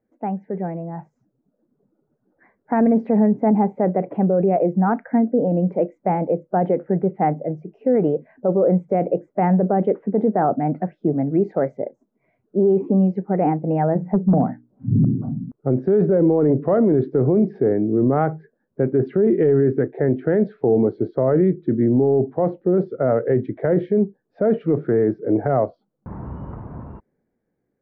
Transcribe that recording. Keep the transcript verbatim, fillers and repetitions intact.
Thanks for joining us. Prime Minister Hun Sen has said that Cambodia is not currently aiming to expand its budget for defense and security, but will instead expand the budget for the development of human resources. E A C News reporter Anthony Ellis has more. On Thursday morning, Prime Minister Hun Sen remarked that the three areas that can transform a society to be more prosperous are education, social affairs and health.